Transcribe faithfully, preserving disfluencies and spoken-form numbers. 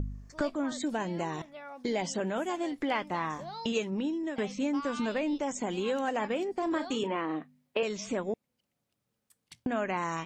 con su banda, La Sonora del Plata, y en mil novecientos noventa salió a la venta Matina, el segundo Sonora.